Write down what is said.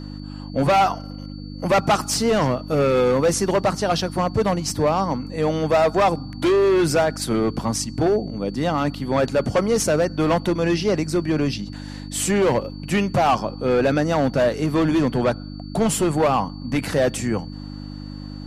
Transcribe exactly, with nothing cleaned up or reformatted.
On va, on va partir, euh, on va essayer de repartir à chaque fois un peu dans l'histoire, et on va avoir deux axes principaux, on va dire, hein, qui vont être, la première, ça va être de l'entomologie à l'exobiologie. Sur, d'une part, euh, la manière dont a évolué, dont on va concevoir des créatures